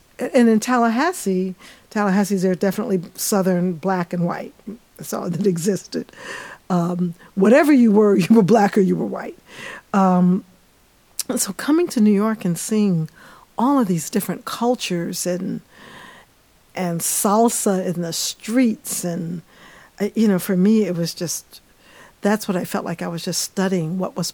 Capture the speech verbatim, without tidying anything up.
And in Tallahassee, Tallahassee's are definitely Southern black and white. That's all that existed. Um, whatever you were, you were black or you were white. Um, so coming to New York and seeing all of these different cultures and and salsa in the streets, and you know, for me, it was just, that's what I felt like I was just studying what was